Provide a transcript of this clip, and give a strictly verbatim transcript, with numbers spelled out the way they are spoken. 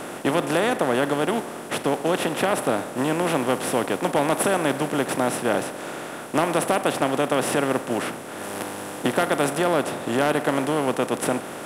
И вот для этого я говорю, что очень часто не нужен веб-сокет, ну, полноценная дуплексная связь. Нам достаточно вот этого сервер-пуш. И как это сделать, я рекомендую вот эту